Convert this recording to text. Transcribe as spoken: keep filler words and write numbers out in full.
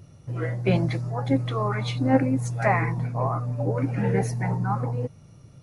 been reported to originally stand for coal investment nomination.